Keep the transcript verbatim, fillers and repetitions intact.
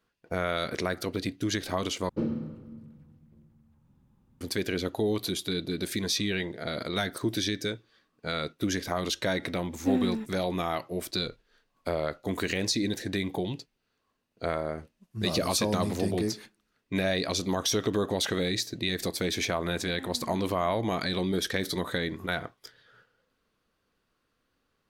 Uh, het lijkt erop dat die toezichthouders wel van Twitter is akkoord, dus de, de, de financiering uh, lijkt goed te zitten. Uh, toezichthouders kijken dan bijvoorbeeld mm. wel naar of de uh, concurrentie in het geding komt. Uh, nou, weet je, als het nou niet, bijvoorbeeld... Nee, als het Mark Zuckerberg was geweest, die heeft al twee sociale netwerken, was het een ander verhaal. Maar Elon Musk heeft er nog geen. Nou ja.